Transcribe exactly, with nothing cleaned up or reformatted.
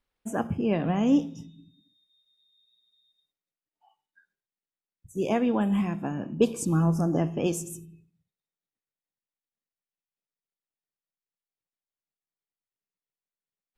It's up here, right? See, everyone have uh, big smiles on their faces.